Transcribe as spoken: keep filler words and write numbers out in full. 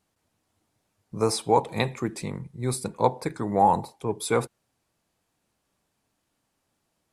The SWAT entry team used an optical wand to observe